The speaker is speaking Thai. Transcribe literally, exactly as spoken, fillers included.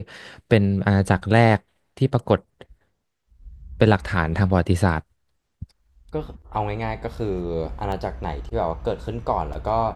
เป็นอาณาจักรแรกที่ปรากฏเป็นหลักฐานทางประวัติศาสตร์ก็เอาง่ายๆก็คืออาณาจักรไหนที่แบบว่าเกิดขึ้นก่อนแล้วก็